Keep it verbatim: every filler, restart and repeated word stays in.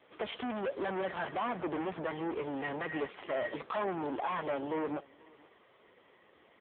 التشكيل لم يظهر بعد بالنسبة للمجلس القومي الأعلى